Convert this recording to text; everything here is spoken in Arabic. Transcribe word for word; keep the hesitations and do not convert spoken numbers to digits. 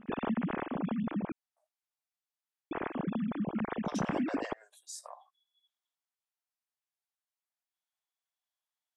مكنتش بحب انام فيه الصراحة.